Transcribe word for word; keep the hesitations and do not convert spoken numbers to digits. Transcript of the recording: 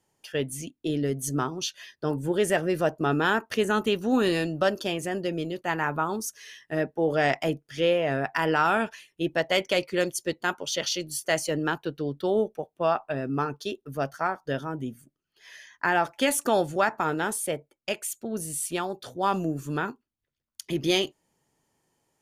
mercredi et le dimanche. Donc, vous réservez votre moment. Présentez-vous une bonne quinzaine de minutes à l'avance euh, pour euh, être prêt euh, à l'heure et peut-être calculer un petit peu de temps pour chercher du stationnement tout autour pour ne pas euh, manquer votre heure de rendez-vous. Alors, qu'est-ce qu'on voit pendant cette exposition trois mouvements? Eh bien,